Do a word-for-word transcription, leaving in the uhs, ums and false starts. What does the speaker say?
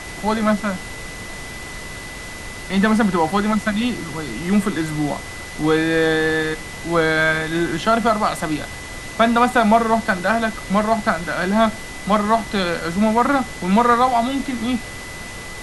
فاضي مثلا، انت مثلا بتبقى فاضي مثلا ايه يوم في الاسبوع، و والشهر فيه اربع اسابيع، فانت مثلا مره رحت عند اهلك، مره رحت عند اهلها، مره رحت عزومه بره، والمره الرابعه ممكن ايه